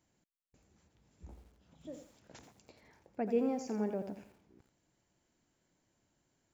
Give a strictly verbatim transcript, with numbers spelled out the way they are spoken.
падение самолетов